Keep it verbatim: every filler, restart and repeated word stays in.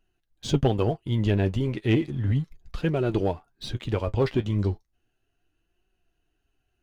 Cependant, Indiana Ding est, lui, très maladroit, ce qui le rapproche de Dingo.